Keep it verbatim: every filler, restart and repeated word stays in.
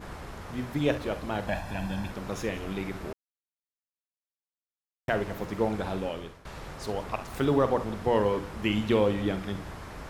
Vi vet ju att de är bättre än den mittenplaceringen de ligger på. Carrick har fått igång det här laget. Så att förlora bort mot Borough, det gör ju egentligen